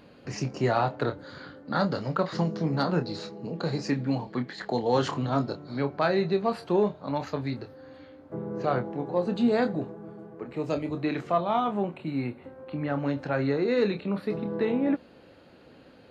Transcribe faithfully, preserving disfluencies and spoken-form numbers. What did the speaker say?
psiquiatra, nada, nunca passamos por nada disso, nunca recebi um apoio psicológico, nada. Meu pai devastou a nossa vida, sabe, por causa de ego, porque os amigos dele falavam que, que minha mãe traía ele, que não sei o que tem, ele...